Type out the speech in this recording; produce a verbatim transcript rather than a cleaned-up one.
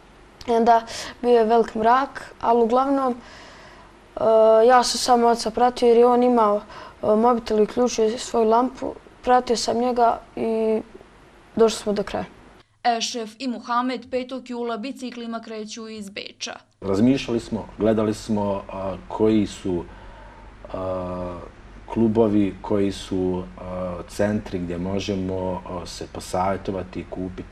I onda bio je velik mrak, ali uglavnom ja sam samo oca pratio jer je on imao mobitel i uključio svoju lampu. Pratio sam njega i došli smo do kraja. Ešref i Muhamed petog jula biciklima kreću iz Beča. Razmišljali smo, gledali smo koji su klubovi, koji su centri gdje možemo se posavjetovati i kupiti